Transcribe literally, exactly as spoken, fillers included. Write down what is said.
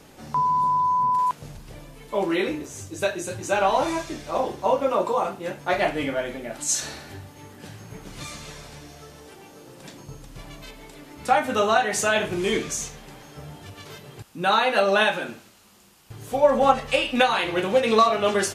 Oh really? Is, is that is that is that all I have to? Oh oh no no go on yeah. I can't think of anything else. Time for the lighter side of the news. nine eleven. four one eight nine were the winning lotto numbers.